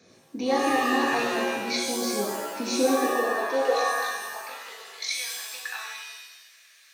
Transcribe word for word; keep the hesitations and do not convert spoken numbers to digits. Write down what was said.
Diafragma haien disfuntzio fisiologikoengatik edo fisiogenetikoen lesioengatik hauek.